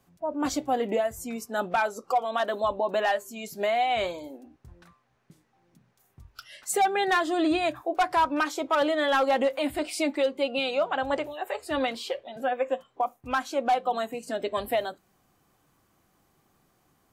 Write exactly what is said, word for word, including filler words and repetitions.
Ou marche parler de Alcirus nan base comment madame moi bobel Alcirus men. C'est ménage lié ou pas qu'à marcher parler dans la regard de infection que elle te gagne yo madame moi te kon infection men shit men infection ou marcher bay comme infection te kon fait dans